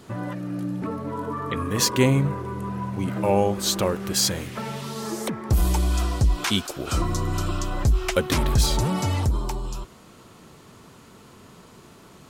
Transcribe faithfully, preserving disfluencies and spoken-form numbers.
In this game, we all start the same. Equal. Adidas.